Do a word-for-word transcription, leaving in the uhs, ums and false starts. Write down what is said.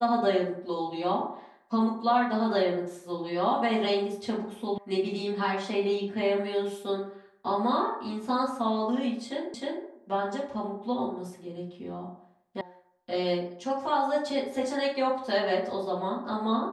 daha dayanıklı oluyor. Pamuklar daha dayanıksız oluyor ve rengi çabuk soluyor. Ne bileyim her şeyle yıkayamıyorsun. Ama insan sağlığı için, için bence pamuklu olması gerekiyor. Yani, e, çok fazla seçenek yoktu evet o zaman ama